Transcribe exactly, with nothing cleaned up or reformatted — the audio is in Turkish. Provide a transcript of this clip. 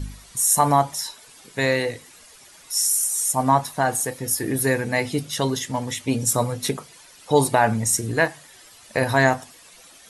sanat ve sanat felsefesi üzerine hiç çalışmamış bir insanın çıkıp poz vermesiyle e, hayat